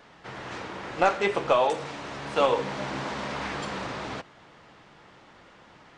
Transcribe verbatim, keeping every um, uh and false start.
not difficult. So